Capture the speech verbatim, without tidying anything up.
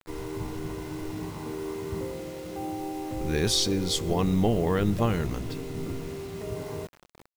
This is one more environment.